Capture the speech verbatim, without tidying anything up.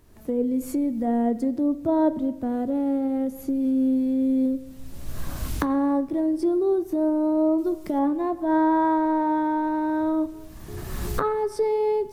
Felicidade do pobre parece a grande ilusão do carnaval. A gente